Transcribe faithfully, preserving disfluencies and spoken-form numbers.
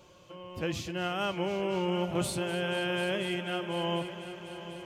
تشنم حسینم